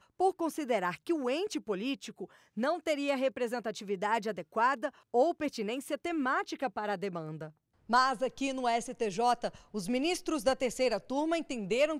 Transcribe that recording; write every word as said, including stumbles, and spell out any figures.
por considerar que o ente político não teria representatividade adequada ou pertinência temática para a demanda. Mas aqui no S T J, os ministros da terceira turma entenderam